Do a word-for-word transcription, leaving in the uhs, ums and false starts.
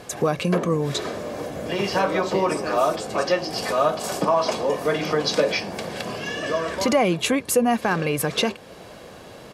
working abroad. Please have your boarding card, identity card and passport ready for inspection. Today, troops and their families are checking